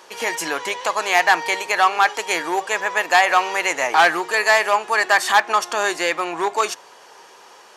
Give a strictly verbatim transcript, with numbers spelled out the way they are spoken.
খেলছিল ঠিক তখনই অ্যাডাম কেলিকে রং মারতে গিয়ে রুক এফএফের গায়ে রং মেরে দেয় আর রুকের গায়ে রং পরে তার শার্ট নষ্ট হয়ে যায় এবং রুক ওই